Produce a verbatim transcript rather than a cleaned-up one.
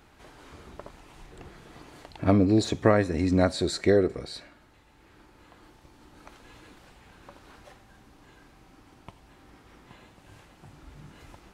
I'm a little surprised that he's not so scared of us.